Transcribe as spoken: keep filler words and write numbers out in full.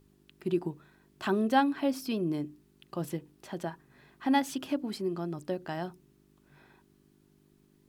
그리고 당장 할 수 있는 것을 찾아 하나씩 해보시는 건 어떨까요?